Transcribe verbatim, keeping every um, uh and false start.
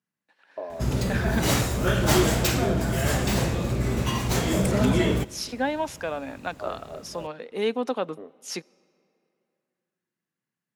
全然違いますからね。なんかその英語とかとち